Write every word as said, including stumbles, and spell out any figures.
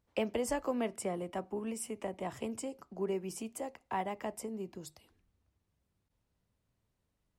Enpresa komertzial eta publizitate agentzek gure bizitzak arakatzen dituzte.